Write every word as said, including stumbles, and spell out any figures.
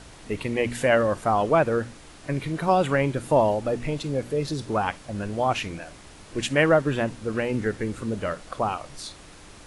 They can make fair or foul weather, and can cause rain to fall by painting their faces black and then washing them, which may represent the rain dripping from the dark clouds.